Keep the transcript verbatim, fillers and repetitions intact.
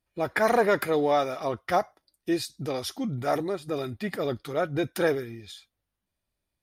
La càrrega creuada al cap és de l'escut d'armes de l'antic electorat de Trèveris.